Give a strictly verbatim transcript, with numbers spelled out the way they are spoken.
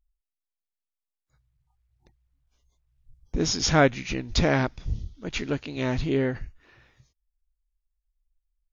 This is hydrogen tap, what you're looking at here.